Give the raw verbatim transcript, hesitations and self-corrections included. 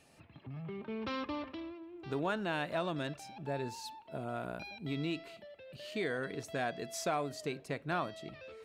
The one uh, element that is uh, unique here is that it's solid-state technology.